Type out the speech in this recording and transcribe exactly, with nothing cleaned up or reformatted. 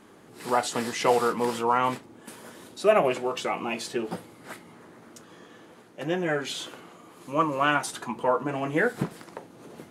rest on your shoulder, it moves around. So that always works out nice too. And then there's one last compartment on here.